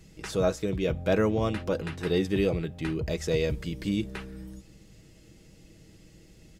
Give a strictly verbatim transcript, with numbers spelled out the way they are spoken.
so that's going to be a better one. But in today's video, I'm going to do X A M P P.